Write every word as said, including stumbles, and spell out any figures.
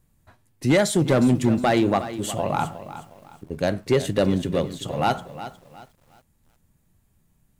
dia sudah menjumpai waktu sholat, gitu kan? Dia sudah menjumpai waktu sholat,